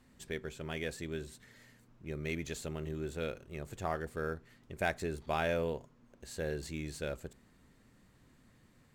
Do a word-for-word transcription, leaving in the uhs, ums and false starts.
newspaper. So my guess he was, you know, maybe just someone who was a, you know, photographer. In fact, his bio says he's a photographer.